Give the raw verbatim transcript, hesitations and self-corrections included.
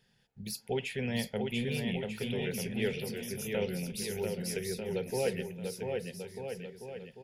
Беспочвенные обвинения, которые содержатся в представленном сегодня Совету докладе,